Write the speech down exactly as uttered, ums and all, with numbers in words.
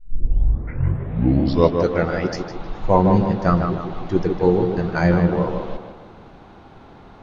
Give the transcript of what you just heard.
Swap the granite, forming a tunnel to the coal and iron world.